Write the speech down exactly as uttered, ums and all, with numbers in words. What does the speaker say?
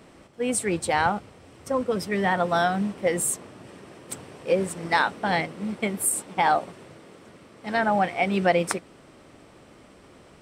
please reach out. Don't go through that alone, because it is not fun. It's hell. And I don't want anybody to